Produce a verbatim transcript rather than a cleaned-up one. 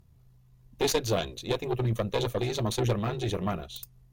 Té setze anys i ha tingut una infantesa feliç amb els seus germans i germanes.